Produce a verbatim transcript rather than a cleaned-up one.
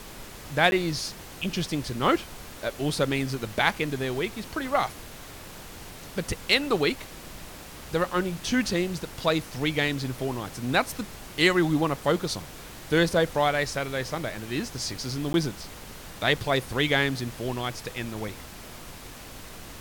that is interesting to note. That also means that the back end of their week is pretty rough. But to end the week, there are only two teams that play three games in four nights. And that's the area we want to focus on. Thursday, Friday, Saturday, Sunday. And it is the Sixers and the Wizards. They play three games in four nights to end the week.